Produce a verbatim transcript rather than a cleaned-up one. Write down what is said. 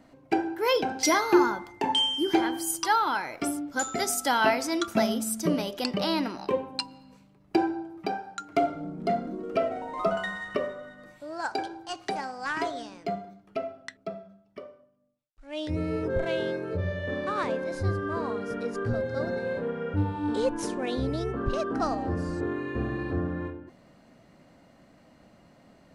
Great job! You have stars. Put the stars in place to make an animal. Look, it's a lion. Ring, ring. Hi, this is Moz. Is Coco there? It's raining pickles.